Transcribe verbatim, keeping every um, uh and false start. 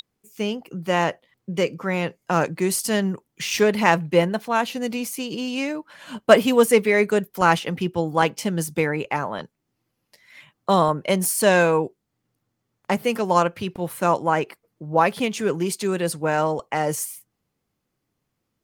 think that that Grant uh, Gustin should have been the Flash in the D C E U, but he was a very good Flash and people liked him as Barry Allen. Um, and so I think a lot of people felt like, why can't you at least do it as well as